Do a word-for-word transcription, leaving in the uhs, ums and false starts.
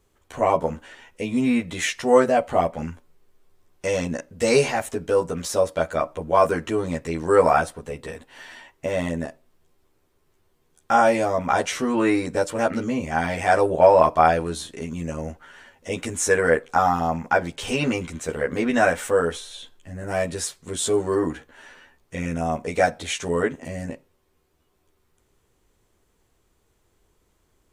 problem, and you need to destroy that problem, and they have to build themselves back up. But while they're doing it, they realize what they did. And I um I truly, that's what happened to me. I had a wall up. I was, you know, inconsiderate. Um, I became inconsiderate. Maybe not at first, and then I just was so rude, and um, it got destroyed. And